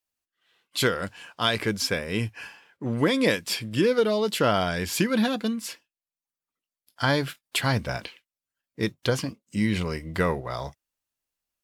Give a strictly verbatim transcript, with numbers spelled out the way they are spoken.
Sure, I could say, wing it, give it all a try, see what happens. I've tried that. It doesn't usually go well.